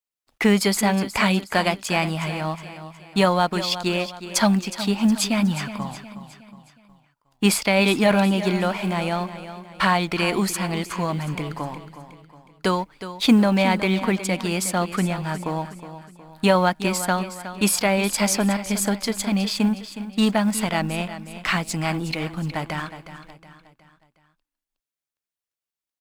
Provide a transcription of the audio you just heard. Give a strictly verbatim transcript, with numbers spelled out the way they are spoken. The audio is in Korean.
그 조상 다윗과 같지 아니하여 여호와 보시기에 정직히 행치 아니하고 이스라엘 열왕의 길로 행하여 바알들의 우상을 부어 만들고 또 흰놈의 아들 골짜기에서 분향하고 여호와께서 이스라엘 자손 앞에서 쫓아내신 이방 사람의 가증한 일을 본받아